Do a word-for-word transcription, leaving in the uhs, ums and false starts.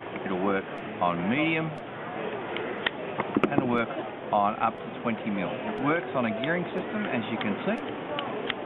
It'll work on medium and it'll work on up to twenty mil. It works on a gearing system, as you can see.